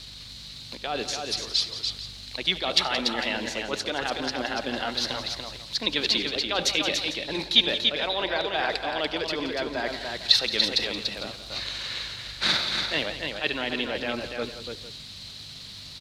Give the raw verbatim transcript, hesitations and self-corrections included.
Like, God, it's, it's yours. Like, you've got time in your hands. Like, what's going to happen is going to happen, and I'm just going to, like, I'm just going to give it to you. Like, God, take it, take it, and then keep it. Like, I don't want to grab it back. I don't want to give it to him and grab it back. Just like giving it to him. Anyway, anyway, I didn't write any write down, but